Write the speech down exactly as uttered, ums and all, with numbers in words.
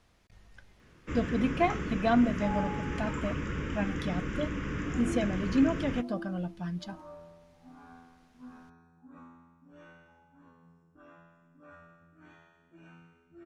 Dopodiché le gambe vengono portate rannicchiate insieme alle ginocchia che toccano la pancia.